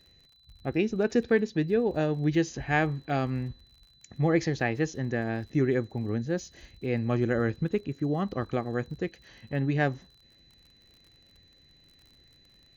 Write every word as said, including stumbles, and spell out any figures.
Okay, so that's it for this video. Uh, we just have um, more exercises in the theory of congruences in modular arithmetic if you want, or clock arithmetic, and we have